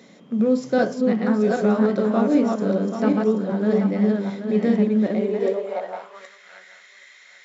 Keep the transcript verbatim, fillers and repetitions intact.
Blue skirts with flower. The flower is the dark blue color and then the middle having the yellow color.